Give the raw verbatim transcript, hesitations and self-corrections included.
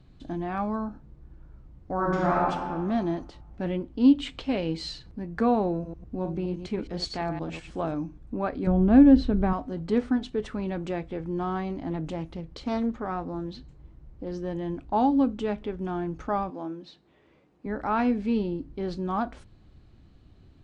an hour or drops per minute, but in each case, the goal will be to establish flow. What you'll notice about the difference between Objective nine and Objective ten problems is that in all Objective nine problems, your I V is not